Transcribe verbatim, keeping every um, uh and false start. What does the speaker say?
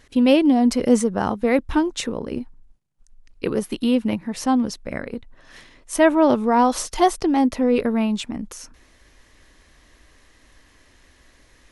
he made known to Isabel very punctually. It was the evening her son was buried. Several of Ralph's testamentary arrangements.